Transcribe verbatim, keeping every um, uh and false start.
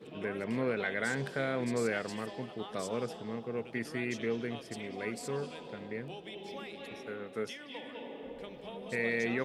de la, uno de la granja, uno de armar computadoras, que no me acuerdo, P C Building Simulator también. Entonces, eh, yo